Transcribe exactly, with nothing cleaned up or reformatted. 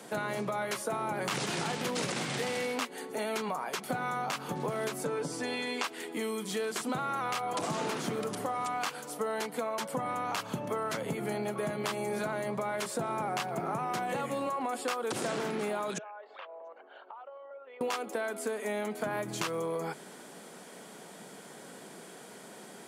I ain't by your side. I do anything in my power to see you just smile. I want you to prosper and come proper, even if that means I ain't by your side. Devil on my shoulder telling me I'll die soon. I don't really want that to impact you.